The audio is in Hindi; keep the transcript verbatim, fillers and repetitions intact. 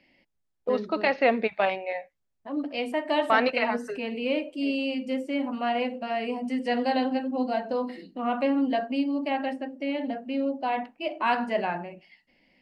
तो उसको बिल्कुल। कैसे हम पी पाएंगे? हम ऐसा कर पानी सकते हैं कहाँ से? उसके लिए कि जैसे हमारे ब- यहाँ जैसे जंगल अंगल होगा तो वहां पे हम लकड़ी को क्या कर सकते हैं, लकड़ी को काट के आग जला लें।